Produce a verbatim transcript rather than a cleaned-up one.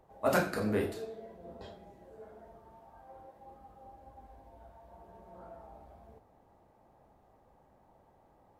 また頑張れと。